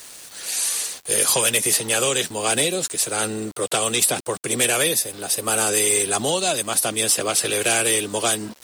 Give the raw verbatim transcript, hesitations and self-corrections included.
eh, jóvenes diseñadores moganeros que serán protagonistas por primera vez en la Semana de la Moda. Además también se va a celebrar el Mogan